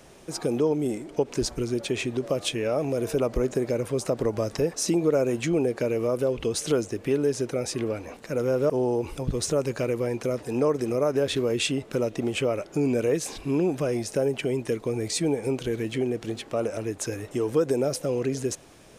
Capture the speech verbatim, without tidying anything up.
Că în două mii optsprezece și după aceea, mă refer la proiectele care au fost aprobate, singura regiune care va avea autostrăzi de pildă este Transilvania, care va avea o autostradă care va intra în nord din Oradea și va ieși pe la Timișoara. În rest, nu va exista nicio interconexiune între regiunile principale ale țării. Eu văd în asta un risc de